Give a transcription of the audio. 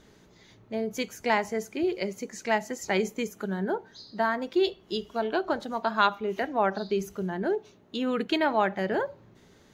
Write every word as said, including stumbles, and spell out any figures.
నేను six గ్లాసెస్కి six glasses rice తీసుకున్నాను. దానికి ఈక్వల్గా కొంచెం ఒక హాఫ్ లీటర్ వాటర్ తీసుకున్నాను. ఈ ఉడికిన వాటర్